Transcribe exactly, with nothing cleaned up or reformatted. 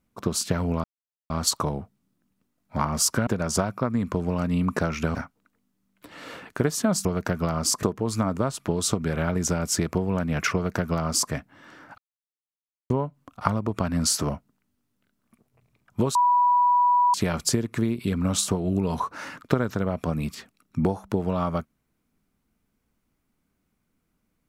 k to vzťahu láskou. Láska je teda základným povolaním každého. Kresťanstvo človeka k láske pozná dva spôsoby realizácie povolania človeka k láske. Alebo panenstvo. Vo a v cirkvi je množstvo úloh, ktoré treba plniť. Boh povoláva